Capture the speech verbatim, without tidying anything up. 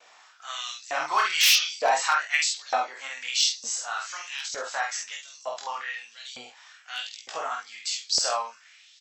Um, and I'm going to be showing you guys how to export out your animations uh, from After Effects and get them uploaded and ready uh, to be put on YouTube. So